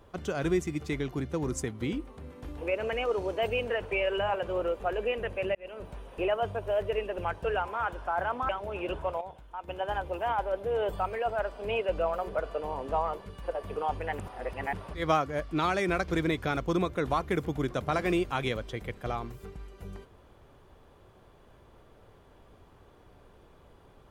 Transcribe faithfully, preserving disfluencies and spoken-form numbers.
மாற்று அறுவை சிகிச்சைகள் குறித்த ஒரு செவ்வி. வெறுமனே ஒரு உதவின்ற பேர்ல அல்லது ஒரு சலுகைன்ற பேர்ல வெறும் இலவச சர்ஜரின்றது மட்டும் இல்லாம அது தரமாகவும் இருக்கணும் அப்படின்றத நான் சொல்றேன். அது வந்து தமிழக அரசுமே இதை கவனப்படுத்தணும், கவனம் வச்சுக்கணும் அப்படின்னு நினைக்கிறேன். விரைவாக நாளை நடக்கும் பிரிவினைக்கான பொதுமக்கள் வாக்கெடுப்பு குறித்த பலகணி ஆகியவற்றை கேட்கலாம்.